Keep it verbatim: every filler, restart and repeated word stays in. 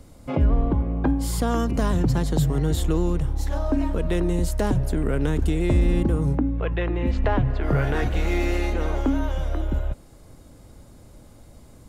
Sometimes I just wanna slow down, but then it's time to run again, oh. But then it's time to run again, oh.